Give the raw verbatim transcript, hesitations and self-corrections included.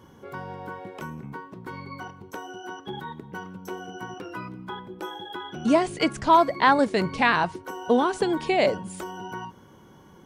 Yes, it's called Elephant Caf. Awesome kids!